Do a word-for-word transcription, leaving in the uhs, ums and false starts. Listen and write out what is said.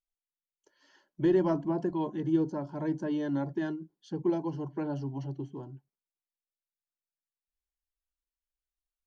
Bere bat-bateko heriotza jarraitzaileen artean sekulako sorpresa suposatu zuen.